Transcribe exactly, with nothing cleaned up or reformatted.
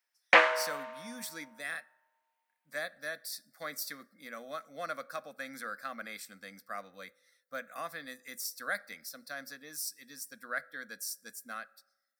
So usually that that that points to, you know, one, one of a couple things or a combination of things probably, but often it, it's directing. Sometimes it is it is the director that's that's not